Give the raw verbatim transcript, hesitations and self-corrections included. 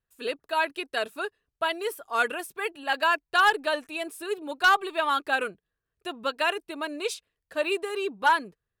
Flip cart کہ طرفہٕ پننس آرڈرس پیٹھ لگاتار غلطین سۭتۍ مقابلہٕ پیوان کرن تہٕ بہٕ کرٕ تمن نش خریدٲری بنٛد۔